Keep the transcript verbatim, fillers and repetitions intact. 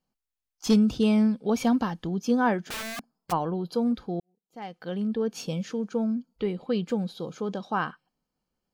今天我想把读经二中保禄宗徒在格林多前书中对会众所说的话